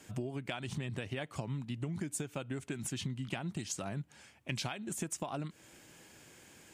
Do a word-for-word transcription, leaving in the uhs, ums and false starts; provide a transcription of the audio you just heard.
Bohre gar nicht mehr hinterherkommen. Die Dunkelziffer dürfte inzwischen gigantisch sein. Entscheidend ist jetzt vor allem,